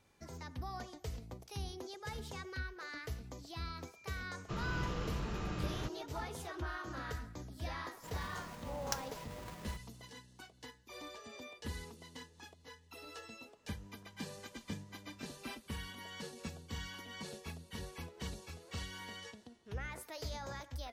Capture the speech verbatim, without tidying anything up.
С тобой ты не бойся, мама, я с тобой. Ты не бойся, мама, я с тобой. Настояла кет.